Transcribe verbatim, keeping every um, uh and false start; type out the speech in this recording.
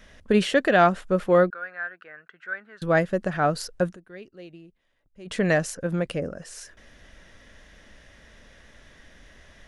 But he shook it off before going out again to join his wife at the house of the great lady patroness of Michaelis.